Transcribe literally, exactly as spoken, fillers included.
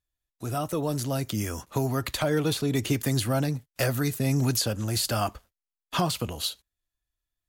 Without the ones like you, who work tirelessly to keep things running, everything would suddenly stop. Hospitals,